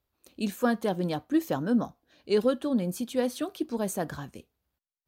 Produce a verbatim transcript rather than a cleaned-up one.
Il faut intervenir plus fermement et retourner une situation qui pourrait s'aggraver.